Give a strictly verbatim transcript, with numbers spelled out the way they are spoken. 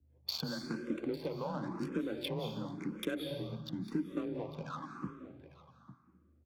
Cela s'applique notamment à la diffamation en tant que cadre des activités parlementaires.